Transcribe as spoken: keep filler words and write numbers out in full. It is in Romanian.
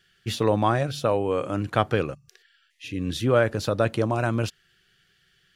Istolomayer sau în capelă. Și în ziua aia când s-a dat chemarea, am mers